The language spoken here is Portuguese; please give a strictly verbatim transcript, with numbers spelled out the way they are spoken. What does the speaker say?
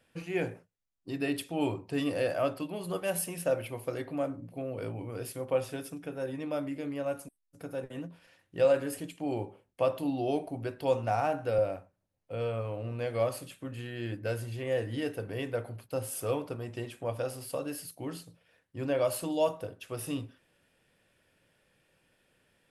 dia. E daí, tipo, tem é, é tudo uns nomes assim, sabe? Tipo, eu falei com uma com eu- esse meu parceiro de Santa Catarina e uma amiga minha lá de Santa Catarina, e ela disse que, tipo, Pato Louco, Betonada, ah, um negócio, tipo, de das engenharia também, da computação também tem, tipo, uma festa só desses cursos, e o negócio lota. Tipo assim,